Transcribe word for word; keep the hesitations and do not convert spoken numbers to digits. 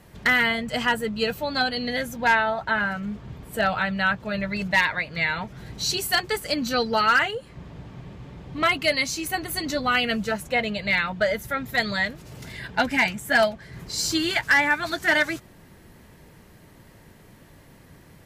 And it has a beautiful note in it as well. Um, so I'm not going to read that right now. She sent this in July. My goodness, she sent this in July and I'm just getting it now. But it's from Finland. Okay, so she, I haven't looked at everything.